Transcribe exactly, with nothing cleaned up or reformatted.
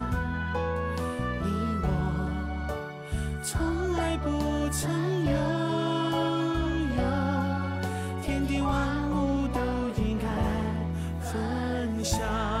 你我从来不曾拥有，天地万物都应该分享。